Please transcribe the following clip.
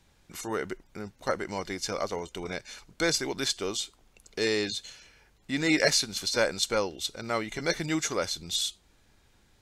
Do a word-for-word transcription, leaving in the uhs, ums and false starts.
through it a bit, in quite a bit more detail as I was doing it. Basically what this does is you need essence for certain spells, and now you can make a neutral essence